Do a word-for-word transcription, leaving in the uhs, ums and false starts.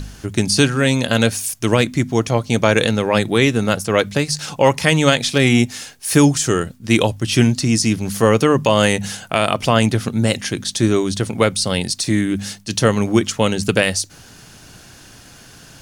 you're considering, and if the right people are talking about it in the right way, then that's the right place? Or can you actually filter the opportunities even further by uh, applying different metrics to those different websites to determine which one is the best?